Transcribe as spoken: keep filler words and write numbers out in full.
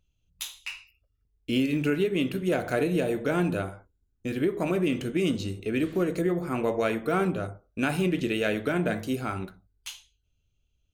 Eirindiro ry'ebintu bya kare rya Uganda niribikwamu ebintu bingi ebirikworeka eby'obuhangwa bwa Uganda n'ahindugire ya Uganda nk'ihanga.